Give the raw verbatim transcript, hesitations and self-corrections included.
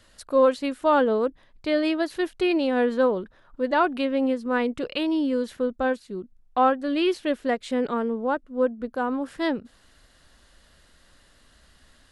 Course he followed till he was fifteen years old, without giving his mind to any useful pursuit, or the least reflection on what would become of him.